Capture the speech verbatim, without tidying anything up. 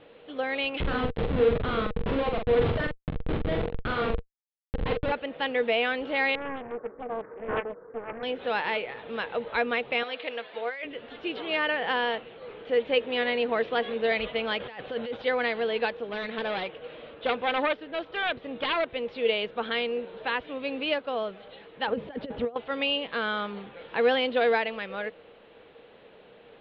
learning how to um, do all the horse sense. Um, I grew up in Thunder Bay, Ontario, and we could put up an artist family, so I, my, my family couldn't afford to teach me how to, uh, to take me on any horse lessons or anything like that. So this year when I really got to learn how to, like, jump on a horse with no stirrups and gallop in two days behind fast-moving vehicles, that was such a thrill for me. Um, I really enjoy riding my motorcycle.